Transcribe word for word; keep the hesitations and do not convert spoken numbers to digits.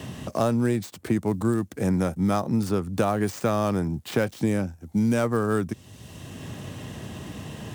unreached people group in the mountains of Dagestan and Chechnya have never heard the